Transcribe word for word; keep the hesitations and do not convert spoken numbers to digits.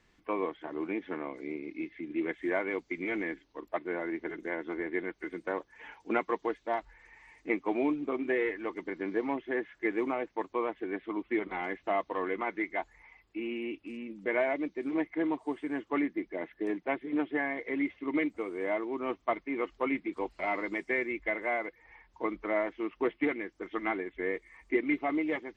todos al unísono y, y sin diversidad de opiniones por parte de las diferentes asociaciones, presenta una propuesta en común donde lo que pretendemos es que de una vez por todas se dé solución a esta problemática y, y verdaderamente no mezclemos cuestiones políticas, que el taxi no sea el instrumento de algunos partidos políticos para arremeter y cargar contra sus cuestiones personales. Eh. Si en mi familia se